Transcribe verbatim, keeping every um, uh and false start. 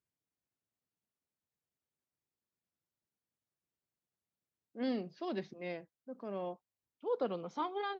うん、そうですね。だから、どうだろうな、サンフラン